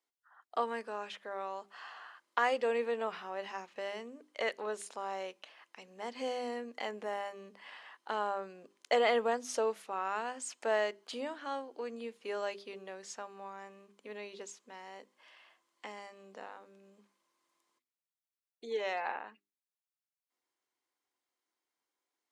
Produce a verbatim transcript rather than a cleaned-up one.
Oh my gosh, girl. I don't even know how it happened. It was like I met him and then um and it went so fast, but do you know how when you feel like you know someone, even though you just met and um yeah.